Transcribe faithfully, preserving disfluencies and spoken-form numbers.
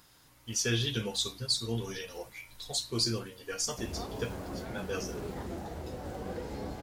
Il s'agit de morceaux bien souvent d'origine rock, transposés dans l'univers synthétique d'Apocalyptic Manberzel.